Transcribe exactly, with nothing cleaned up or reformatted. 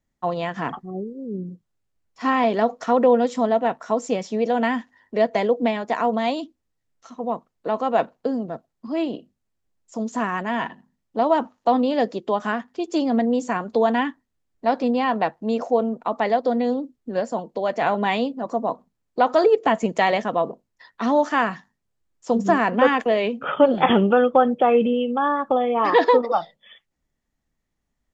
เอาเงี้ยค่ะ อ๋อใช่แล้วเขาโดนรถชนแล้วแบบเขาเสียชีวิตแล้วนะเหลือแต่ลูกแมวจะเอาไหมเขาบอกเราก็แบบอึ้งแบบเฮ้ยสงสารอ่ะแล้วแบบตอนนี้เหลือกี่ตัวคะที่จริงอ่ะมันมีสามตัวนะแล้วทีเนี้ยแบบมีคนเอาไปแล้วตัวนึงเหลือสองตัวจะเอาไหมเราก็บอกเราก็รีบตัดสินใจเลยค่ะบอกเอาค่ะสงสารคุณมากเลยอืมคุณแอมเป็นคนใจดีมากเลยอ่ะคือแบบ